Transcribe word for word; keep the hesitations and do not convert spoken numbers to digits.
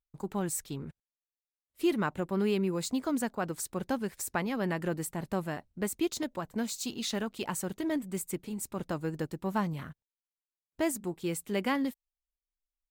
Banku Polskim. Firma proponuje miłośnikom zakładów sportowych wspaniałe nagrody startowe, bezpieczne płatności i szeroki asortyment dyscyplin sportowych do typowania. PezBook jest legalny w